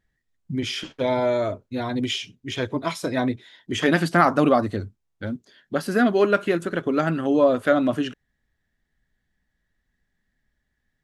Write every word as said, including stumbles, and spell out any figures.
مش آه، يعني مش مش هيكون احسن يعني، مش هينافس تاني على الدوري بعد كده. فاهم؟ بس زي ما بقول لك، هي الفكره كلها ان هو فعلا ما فيش